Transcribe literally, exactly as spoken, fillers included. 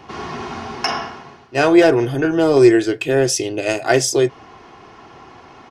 Now we add one hundred milliliters of kerosene to isolate